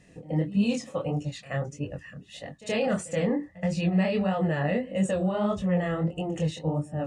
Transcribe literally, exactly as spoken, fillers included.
in the beautiful English county of Hampshire. Jane Austen, as you may well know, is a world-renowned English author